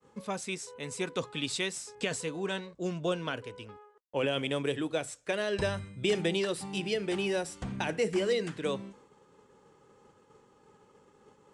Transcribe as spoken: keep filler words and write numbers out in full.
énfasis en ciertos clichés que aseguran un buen marketing. Hola, mi nombre es Lucas Canalda, bienvenidos y bienvenidas a Desde Adentro.